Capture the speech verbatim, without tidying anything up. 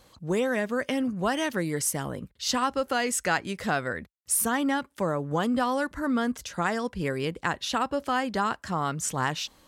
Wherever and whatever you're selling, Shopify's got you covered. Sign up for a one dollar per month trial period at shopify.com slash